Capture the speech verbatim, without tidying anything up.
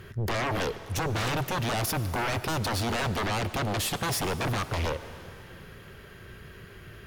گاؤں ہے جو بھارتی ریاست گوا کے جزیرہ دیور کے مشرقی سرے پر واقع ہے۔